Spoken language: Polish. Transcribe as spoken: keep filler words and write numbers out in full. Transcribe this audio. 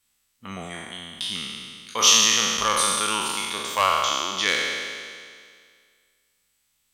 Mówi Kim. osiemdziesiąt procent ruskich to twardzi ludzie.